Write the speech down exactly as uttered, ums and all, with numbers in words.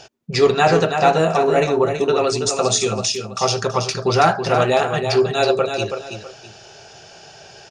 Jornada adaptada a l'horari d'obertura de les instal·lacions, cosa que pot suposar treballar en jornada partida.